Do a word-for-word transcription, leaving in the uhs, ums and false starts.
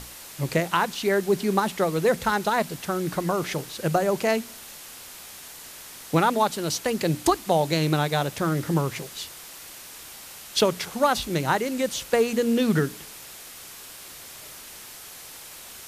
Okay, I've shared with you my struggle. There are times I have to turn commercials. Everybody okay? When I'm watching a stinking football game and I got to turn commercials. So trust me, I didn't get spayed and neutered.